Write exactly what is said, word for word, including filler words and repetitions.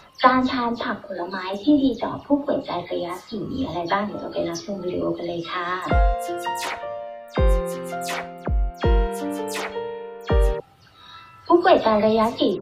กาชาดผักผลไม้ที่ดีต่อผู้ป่วยใจระยะสี่มีอะไรบ้างเดี๋ยวเราไปรับชมวิดีโอกันเลยค่ะผู้ป่วยใจระยะสี่